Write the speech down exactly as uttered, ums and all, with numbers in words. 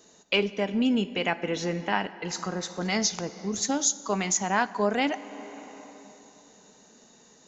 El termini per a presentar els corresponents recursos començarà a córrer